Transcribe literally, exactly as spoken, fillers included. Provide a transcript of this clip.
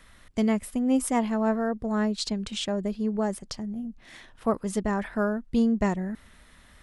The next thing they said, however, obliged him to show that he was attending, for it was about her being better.